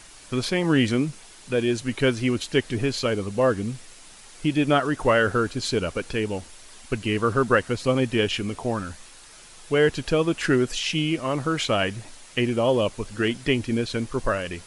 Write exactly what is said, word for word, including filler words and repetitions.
For the same reason, that is, because he would stick to his side of the bargain, he did not require her to sit up at table, but gave her her breakfast on a dish in the corner, where, to tell the truth, she, on her side, ate it all up with great daintiness and propriety.